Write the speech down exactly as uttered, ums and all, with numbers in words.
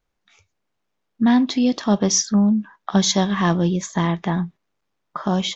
من توی تابستون عاشق هوای سردم. کاش